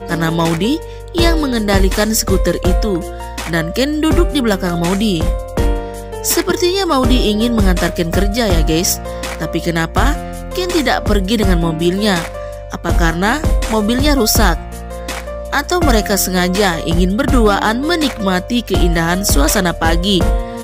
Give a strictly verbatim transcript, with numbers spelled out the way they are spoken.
karena Maudie yang mengendalikan skuter itu dan Ken duduk di belakang Maudie. Sepertinya Maudie ingin mengantar Ken kerja ya guys, tapi kenapa Ken tidak pergi dengan mobilnya? Apa karena mobilnya rusak? Atau mereka sengaja ingin berduaan menikmati keindahan suasana pagi